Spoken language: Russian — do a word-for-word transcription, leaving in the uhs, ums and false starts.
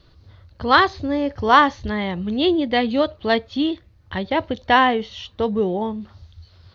Классное, классное, мне не дает плати, а я пытаюсь, чтобы он